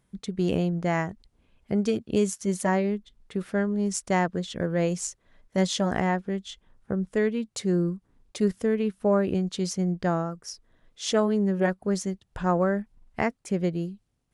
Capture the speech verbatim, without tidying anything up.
to be aimed at, and it is desired to firmly establish a race that shall average from thirty-two to thirty-four inches in dogs, showing the requisite power, activity,